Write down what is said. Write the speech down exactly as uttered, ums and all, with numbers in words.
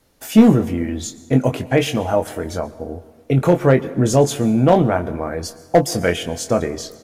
Few reviews, in occupational health for example, incorporate results from non-randomized observational studies.